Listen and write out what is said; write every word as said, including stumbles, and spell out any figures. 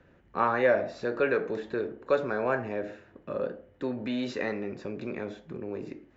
Ah ya, circle the poster because my one have uh two bees and something else, don't know what is it.